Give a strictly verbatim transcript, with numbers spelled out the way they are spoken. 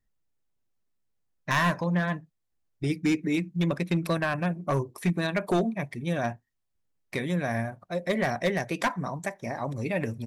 À, Conan, biết biết biết, nhưng mà cái phim Conan nó, ừ phim Conan nó cuốn nha, kiểu như là kiểu như là ấy, ấy là ấy là cái cách mà ông tác giả ông nghĩ ra được